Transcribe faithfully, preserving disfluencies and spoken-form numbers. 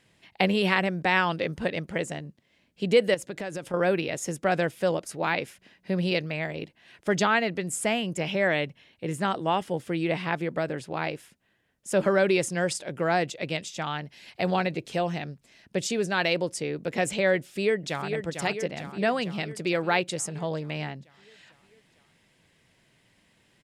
and he had him bound and put in prison. He did this because of Herodias, his brother Philip's wife, whom he had married. For John had been saying to Herod, "It is not lawful for you to have your brother's wife." So Herodias nursed a grudge against John and wanted to kill him, but she was not able to because Herod feared John feared and protected John, him, John, knowing John, him to be a righteous and holy man.